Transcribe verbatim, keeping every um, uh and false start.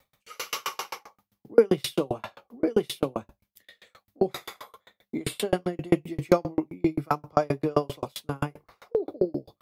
Really sore, really sore. Oof, you certainly did your job, you vampire girls, last night. Ooh.